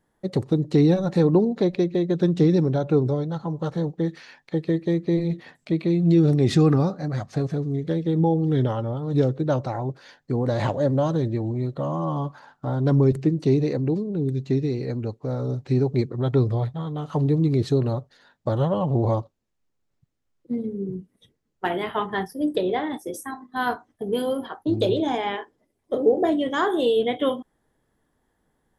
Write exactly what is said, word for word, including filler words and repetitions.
cái trục tinh chỉ á, nó theo đúng cái cái cái cái tín chỉ thì mình ra trường thôi, nó không có theo cái cái cái cái cái cái, cái như ngày xưa nữa em học theo theo những cái cái môn này nọ nữa. Bây giờ cái đào tạo, dụ đại học em đó thì dụ như có à, năm mươi tín chỉ thì em đúng năm mươi tín chỉ thì em được ờ, thi tốt nghiệp em ra trường thôi, nó nó không giống như ngày xưa nữa, và nó rất là phù hợp. Ừ. Vậy là hoàn thành số tín chỉ đó là sẽ xong ha. Hình như học tín chỉ Ừ. là đủ bao nhiêu đó thì ra trường.